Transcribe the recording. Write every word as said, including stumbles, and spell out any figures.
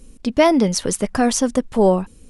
Dependence was the curse of the poor.